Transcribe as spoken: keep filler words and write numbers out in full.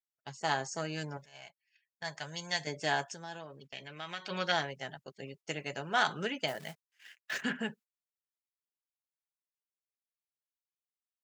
かさ、そういうので、なんかみんなでじゃあ集まろうみたいな、ママ友だみたいなこと言ってるけど、まあ無理だよね。